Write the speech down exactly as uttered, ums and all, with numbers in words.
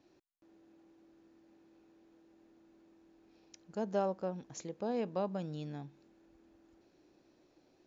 гадалка слепая баба нина